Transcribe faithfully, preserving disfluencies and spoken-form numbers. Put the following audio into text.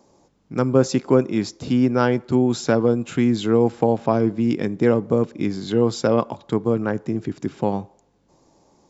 Number sequence is T nine two seven three zero four five V and date of birth is zero seven October nineteen fifty four